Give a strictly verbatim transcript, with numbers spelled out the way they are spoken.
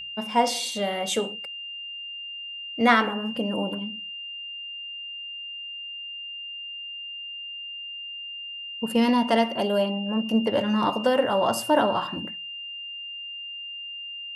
ما فيهاش آه، شوك. ناعمة ممكن نقول يعني. وفي منها ثلاث ألوان، ممكن تبقى لونها أخضر أو أصفر أو أحمر.